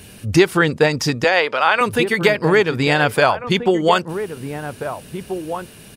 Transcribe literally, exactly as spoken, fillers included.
different than today, but I don't think you're getting rid of the N F L. People want rid of the N F L. People want